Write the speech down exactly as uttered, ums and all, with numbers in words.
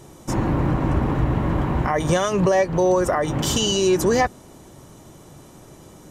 our young black boys, our kids. We have